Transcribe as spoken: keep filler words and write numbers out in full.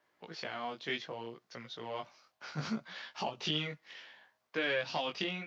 我想要追求怎么说，好听，对，好听。